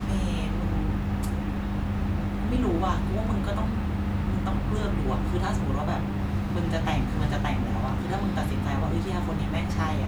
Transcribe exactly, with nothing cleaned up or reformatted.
เมย์ไม่รู้ว่ะกูว่ามึงก็ต้องมึงต้องเลือกดูอ่ะคือถ้าสมมติว่าแบบมึงจะแต่งคือมันจะแต่งแล้วอ่ะคือถ้ามึงตัดสินใจว่าเออที่คนนี้แม่งใช่อ่ะ